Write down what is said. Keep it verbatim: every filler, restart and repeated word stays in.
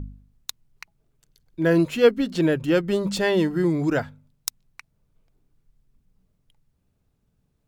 Nantwie bi gyina dua bi nkyɛn renwura.